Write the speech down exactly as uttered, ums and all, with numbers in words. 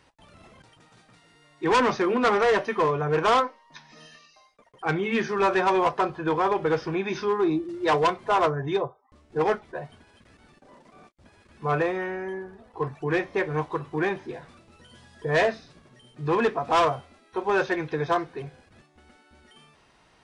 Y bueno, segunda medalla, chicos. La verdad, a mi Ivysaur lo ha dejado bastante tocado, pero es un Ivysaur y, y aguanta la de Dios. De golpe. Vale. Corpulencia, que no es corpulencia. Que es doble patada. Esto puede ser interesante.